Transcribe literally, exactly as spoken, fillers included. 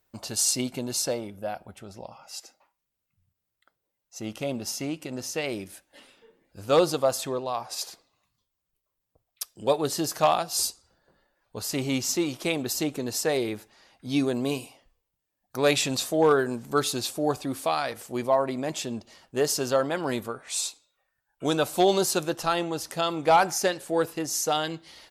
to seek and to save that which was lost. See, he came to seek and to save those of us who are lost. What was his cause? Well, see, he, see, he came to seek and to save you and me. Galatians four and verses four through five. We've already mentioned this as our memory verse. When the fullness of the time was come, God sent forth his Son,